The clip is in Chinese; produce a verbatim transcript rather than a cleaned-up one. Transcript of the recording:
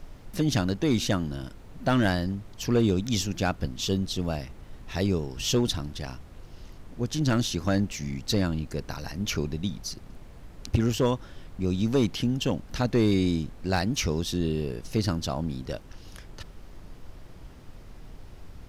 分享的对象呢，当然除了有艺术家本身之外，还有收藏家。我经常喜欢举这样一个打篮球的例子，比如说有一位听众，他对篮球是非常着迷的，